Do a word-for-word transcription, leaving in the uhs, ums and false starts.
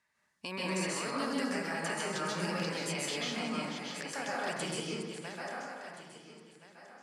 Именно сегодня в деканате должны принять решение, которое определит